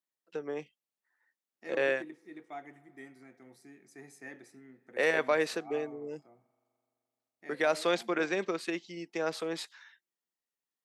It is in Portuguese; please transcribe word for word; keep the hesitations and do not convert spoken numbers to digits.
também. É, eu vi É. que ele ele paga dividendos, né, então você você recebe, assim, É, vai recebendo, né. tal. É, Porque então é ações, é um por pouco exemplo, eu sei que tem ações